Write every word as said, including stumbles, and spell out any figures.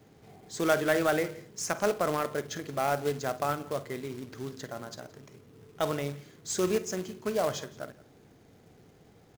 सोलह जुलाई वाले सफल परमाणु परीक्षण के बाद वे जापान को अकेले ही धूल चटाना चाहते थे। अब उन्हें सोवियत संघ की कोई आवश्यकता नहीं।